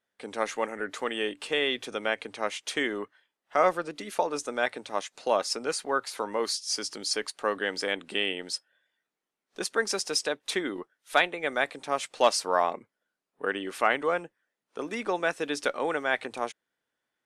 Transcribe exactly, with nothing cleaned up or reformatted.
Macintosh one twenty-eight K to the Macintosh two. However, the default is the Macintosh Plus, and this works for most System six programs and games. This brings us to step two, finding a Macintosh Plus ROM. Where do you find one? The legal method is to own a Macintosh